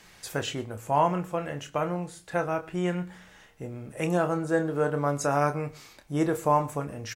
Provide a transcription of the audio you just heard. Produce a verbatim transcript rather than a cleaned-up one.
Es gibt verschiedene Formen von Entspannungstherapien. Im engeren Sinne würde man sagen, jede Form von Entspannung